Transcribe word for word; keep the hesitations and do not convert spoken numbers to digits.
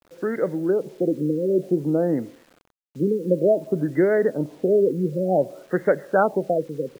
fruit of lips that acknowledge his name. Do not neglect to do good and share what you have, for such sacrifices are